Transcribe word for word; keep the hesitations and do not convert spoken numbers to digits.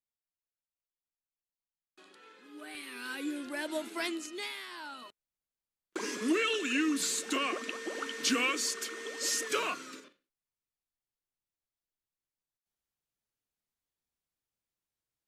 Where are your rebel friends now? Will you stop? Just stop!